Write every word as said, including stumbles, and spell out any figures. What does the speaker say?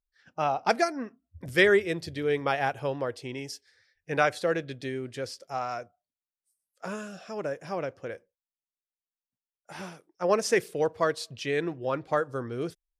Uh, I've gotten very into doing my at-home martinis, and I've started to do just uh, uh, how would I how would I put it? Uh, I want to say four parts gin, one part vermouth,